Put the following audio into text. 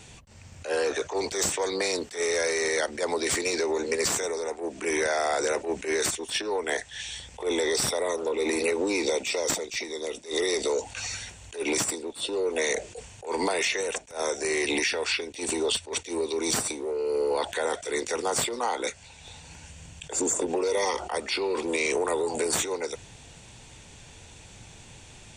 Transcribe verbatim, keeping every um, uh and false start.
eh, che contestualmente eh, abbiamo definito con il Ministero della Pubblica, della Pubblica Istruzione quelle che saranno le linee guida già sancite nel decreto per l'istituzione ormai certa del liceo scientifico sportivo turistico a carattere internazionale. Si stipulerà a giorni una convenzione tra